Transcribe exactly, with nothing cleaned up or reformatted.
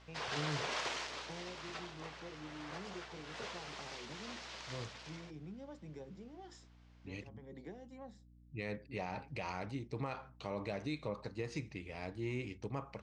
Eh, hmm. Kalau jadi broker di ini, broker itu cara ini kan hmm. di ininya mas, digaji mas. Ya, sampai nggak digaji mas. Ya, ya gaji itu mah kalau gaji kalau kerja sih digaji itu mah per,